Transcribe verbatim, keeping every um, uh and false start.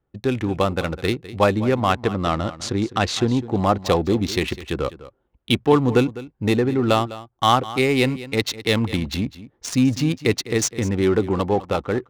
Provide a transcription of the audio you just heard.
Digital രൂപാന്തരണത്തെ വലിയ മാറ്റമെന്നാണ് ശ്രീ അശ്വനി കുമാർ ചൗബെ വിശേഷിപ്പിച്ചത്. ഇപ്പോൾ മുതൽ നിലവിലുള്ള R A N H M D G, C G H S എന്നിവയുടെ ഗുണഭോക്താക്കൾ